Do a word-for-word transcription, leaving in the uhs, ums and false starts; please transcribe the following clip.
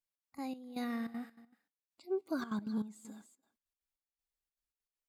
哎呀，真不好意思。